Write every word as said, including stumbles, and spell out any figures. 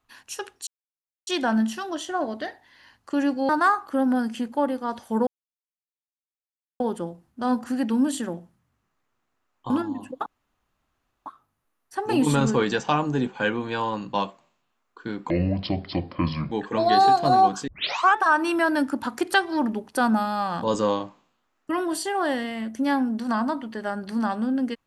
춥지. 나는 추운 거 싫어하거든? 그리고 하나? 그러면 길거리가 더러워져. 난 그게 너무 싫어. 너는 아, 좋아? 삼백육십오 일. 녹으면서 이제 사람들이 밟으면 막 그 너무 쩝쩝해지고 그런 게 싫다는 어어. 거지? 다 다니면은 그 바퀴자국으로 녹잖아. 맞아. 그런 거 싫어해. 그냥 눈 안 와도 돼. 난 눈 안 오는 게